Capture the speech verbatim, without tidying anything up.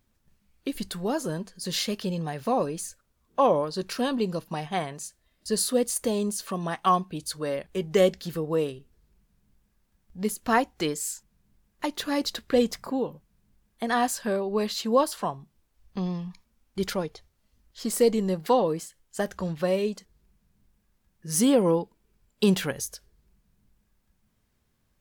If it wasn't the shaking in my voice, or the trembling of my hands, the sweat stains from my armpits were a dead giveaway. Despite this, I tried to play it cool and asked her where she was from. Mm, Detroit, she said in a voice that conveyed zero interest.